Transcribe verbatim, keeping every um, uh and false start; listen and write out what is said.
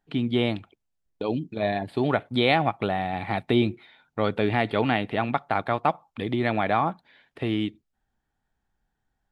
Kiên Giang, đúng là xuống Rạch Giá hoặc là Hà Tiên. Rồi từ hai chỗ này thì ông bắt tàu cao tốc để đi ra ngoài đó. Thì